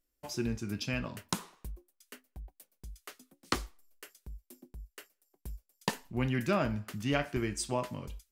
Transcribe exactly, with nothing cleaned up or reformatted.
drops it into the channel. When you're done, deactivate swap mode.